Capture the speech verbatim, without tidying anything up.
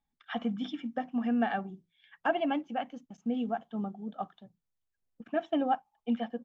هتديكي فيدباك مهمة قوي قبل ما انت بقى تستثمري وقت ومجهود اكتر. وفي نفس الوقت انت